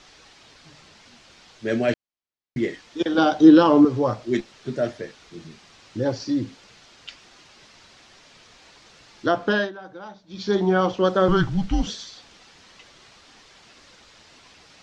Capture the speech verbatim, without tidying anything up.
Mais moi, je bien. Et là, et là, on me voit. Oui, tout à fait. Merci. La paix et la grâce du Seigneur soient avec vous tous.